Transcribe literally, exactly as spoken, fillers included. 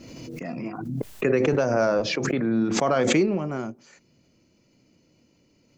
يعني كده كده شوفي الفرع فين وانا